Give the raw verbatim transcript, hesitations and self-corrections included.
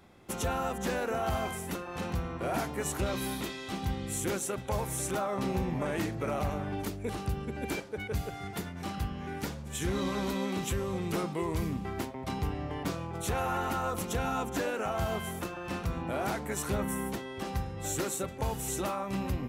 Tjaaf giraf, ek is gif, soos 'n pofslang my braad. Tjoen, tjoen, baboon, tjaaf, tjaaf giraf, ek is gif, soos 'n pofslang